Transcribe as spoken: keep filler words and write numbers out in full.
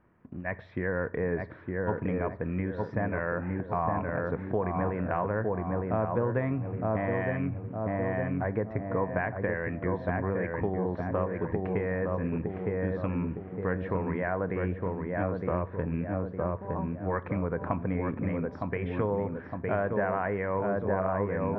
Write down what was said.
Next year is Next year opening is up a new center, new center, um, it's a forty million dollar uh, building, uh, and uh, and I get to go back there and do some really cool stuff with the kids and do some virtual reality, virtual reality stuff and stuff, and working with a company named Spatial dot I O as well.